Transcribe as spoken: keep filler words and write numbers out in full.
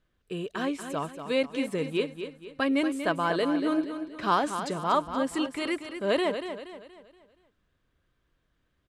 A I soft ware کہ ذریعہ پنین سوالن ہند خاص جواب حاصل کرتھ حیرت۔